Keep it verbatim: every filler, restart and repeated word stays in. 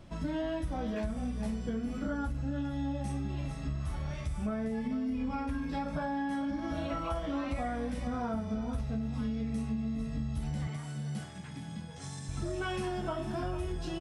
แม่ก็ยังคงเป็นรักแท้ไม่มีวันจะแปลงลงไปถ้ารักกันจริงในบางครั้ง